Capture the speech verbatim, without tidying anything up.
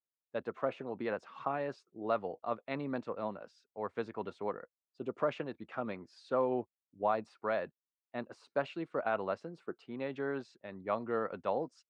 that depression will be at its highest level of any mental illness or physical disorder. So depression is becoming so widespread, and especially for adolescents, for teenagers and younger adults,